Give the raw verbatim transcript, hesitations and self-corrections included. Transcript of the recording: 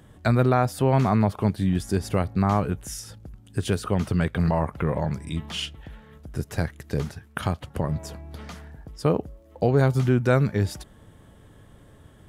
And the last one, I'm not going to use this right now. It's it's just going to make a marker on each detected cut point. So all we have to do then is